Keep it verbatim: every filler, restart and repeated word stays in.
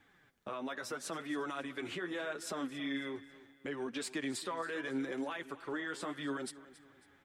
Um, like I said, some of you are not even here yet. Some of you maybe were just getting started in, in life or career. Some of you are in